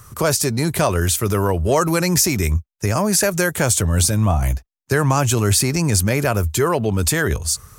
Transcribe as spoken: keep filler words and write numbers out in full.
requested new colors for their award-winning seating, they always have their customers in mind. Their modular seating is made out of durable materials